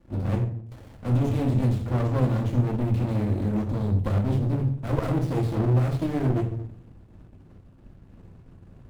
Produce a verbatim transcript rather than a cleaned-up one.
Okay? And those games against Croswell and actually will be kind of your local derbies with them. I, I would say so. Last year,